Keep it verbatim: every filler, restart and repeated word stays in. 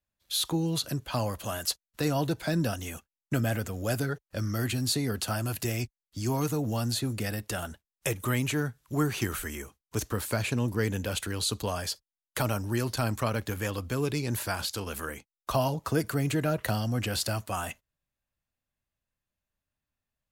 Schools and power plants, they all depend on you. No matter the weather, emergency, or time of day, you're the ones who get it done. At Grainger, we're here for you with professional-grade industrial supplies. Count on real-time product availability and fast delivery. Call, click Grainger dot com, or just stop by.